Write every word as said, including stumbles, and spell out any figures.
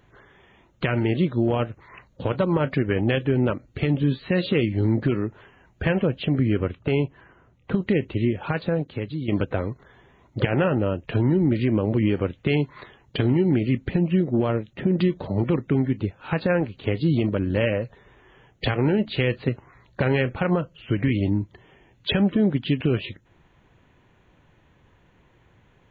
Amerikuwar Koda Matribe Neduna Penju Seshe Yungur Pento Chimbu Yubertin Tukte Tiri Hachan Keji Yimbatang Ganana Tengyu Miri Mangbu Yubertin Tengyu Miri Penju Guwar Tundi Kongdur Tungyu Di Hachan Keji Yimbale Changnun Chetse Gange Parma Sujuin Chamtung Jizo Shik